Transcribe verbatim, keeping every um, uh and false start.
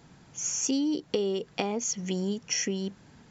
C A S V three